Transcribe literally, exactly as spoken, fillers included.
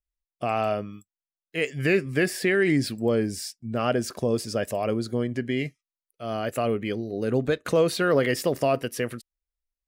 Um, it, th- this series was not as close as I thought it was going to be. Uh, I thought it would be a little bit closer. Like I still thought that San Francisco